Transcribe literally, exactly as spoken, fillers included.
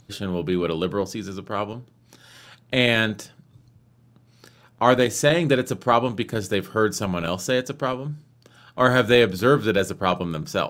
will be what a liberal sees as a problem. And are they saying that it's a problem because they've heard someone else say it's a problem? Or have they observed it as a problem themselves?